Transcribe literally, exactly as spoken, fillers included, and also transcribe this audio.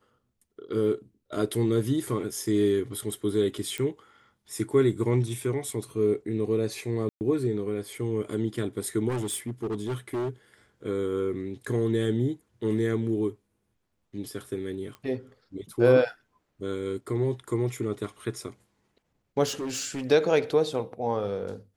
Heu, à ton avis, enfin, c'est parce qu'on se posait la question, c'est quoi les grandes différences entre une relation amoureuse et une relation, heu, amicale? Parce que moi, je suis pour dire que, hem, quand on est amis, on est amoureux, d'une certaine manière. Ok. Mais Euh, toi, heu, comment comment tu l'interprètes ça? Moi, je, je suis d'accord avec toi sur le point. euh,